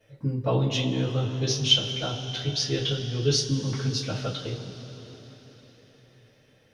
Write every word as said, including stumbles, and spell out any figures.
Architekten, Bauingenieure, Wissenschaftler, Betriebswirte, Juristen und Künstler vertreten.